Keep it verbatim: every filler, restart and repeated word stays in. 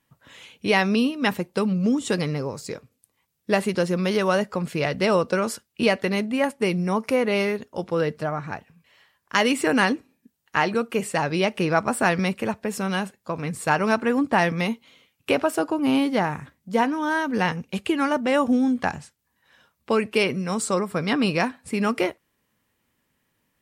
Y a mí me afectó mucho en el negocio. La situación me llevó a desconfiar de otros y a tener días de no querer o poder trabajar. Adicional, algo que sabía que iba a pasarme es que las personas comenzaron a preguntarme ¿qué pasó con ella? Ya no hablan, es que no las veo juntas. Porque no solo fue mi amiga, sino que